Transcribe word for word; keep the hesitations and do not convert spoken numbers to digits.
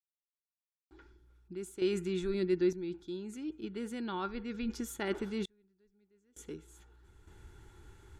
de seis de junho de dois mil e quinze e dezenove de vinte e sete de junho de dois mil e dezesseis.